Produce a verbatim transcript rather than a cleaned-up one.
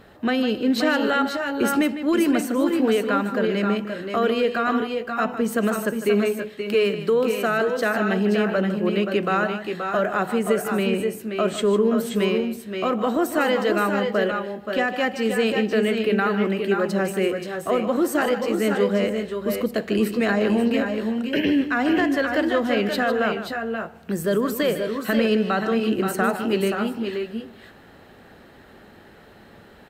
मैं इंशाअल्लाह इसमें पूरी मसरूफ हूँ ये काम करने में। और ये काम आप भी समझ सकते हैं कि दो साल चार महीने बंद होने के बाद और ऑफिस में और शोरूम्स में और बहुत सारे जगहों पर क्या क्या चीजें इंटरनेट के ना होने की वजह से और बहुत सारे चीजें जो है उसको तकलीफ में आए होंगे। आइंदा चलकर जो है इंशाअल्लाह जरूर से हमें इन बातों की इंसाफ मिलेगी।